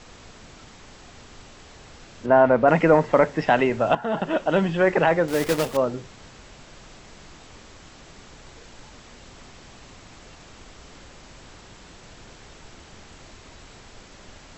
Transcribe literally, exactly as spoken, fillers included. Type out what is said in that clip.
لا انا بقى انا كده ما اتفرجتش عليه بقى. انا مش فاكر حاجه زي كده خالص.